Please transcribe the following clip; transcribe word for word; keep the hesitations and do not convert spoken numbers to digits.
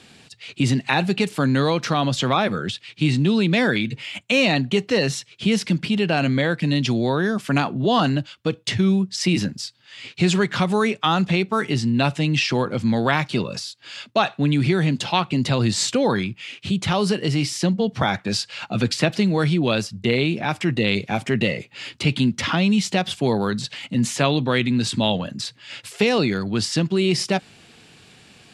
He's an advocate for neurotrauma survivors. He's newly married. And get this, he has competed on American Ninja Warrior for not one, but two seasons. His recovery on paper is nothing short of miraculous. But when you hear him talk and tell his story, he tells it as a simple practice of accepting where he was day after day after day, taking tiny steps forwards and celebrating the small wins. Failure was simply a step